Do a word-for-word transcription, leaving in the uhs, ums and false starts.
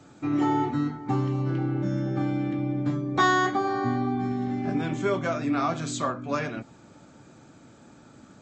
And then Phil got, you know, I just started playing it.